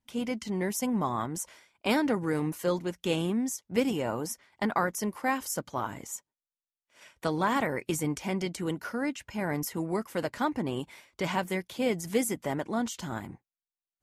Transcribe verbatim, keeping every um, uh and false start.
catered to nursing moms, and a room filled with games, videos, and arts and crafts supplies. The latter is intended to encourage parents who work for the company to have their kids visit them at lunchtime.